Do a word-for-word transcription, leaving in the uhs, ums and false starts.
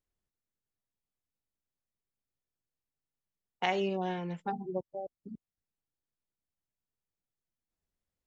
ايوه انا فاهمه.